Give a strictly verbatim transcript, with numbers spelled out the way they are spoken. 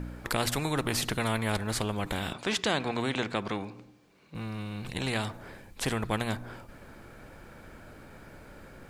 Cost உங்கள் கூட பேசிகிட்டு இருக்கேன், நான் யாருன்னு சொல்ல மாட்டேன். ஃபிஷ் டேங்க் உங்கள் வீட்டில் இருக்கா ப்ரோ? இல்லையா? சரி ஒன்று பண்ணுங்கள்,